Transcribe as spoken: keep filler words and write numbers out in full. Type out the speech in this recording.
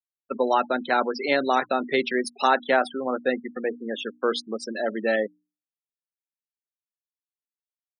of the Locked On Cowboys and Locked On Patriots podcast. We want to thank you for making us your first listen every day.